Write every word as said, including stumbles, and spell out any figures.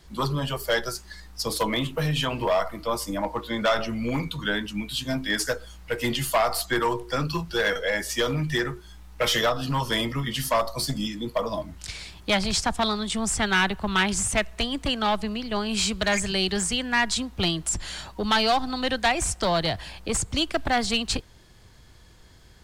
duas milhões de ofertas são somente para a região do Acre, então assim, é uma oportunidade muito grande, muito gigantesca para quem de fato esperou tanto é, esse ano inteiro para a chegada de novembro e de fato conseguir limpar o nome. E a gente está falando de um cenário com mais de setenta e nove milhões de brasileiros inadimplentes, o maior número da história. Explica para a gente